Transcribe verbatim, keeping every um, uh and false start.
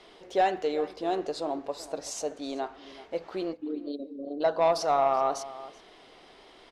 Effettivamente io ultimamente sono un po' stressatina e quindi la cosa